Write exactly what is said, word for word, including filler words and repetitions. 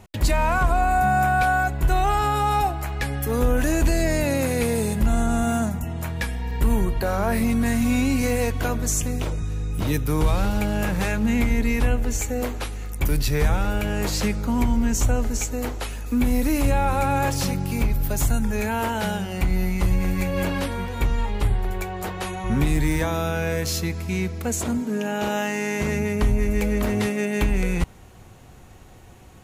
चाहो तो तोड़ देना, टूटा ही नहीं ये कब से, ये दुआ है मेरी रब से, तुझे आशिकों में सबसे मेरी आशिकी पसंद आए, मेरी आशिकी पसंद आए।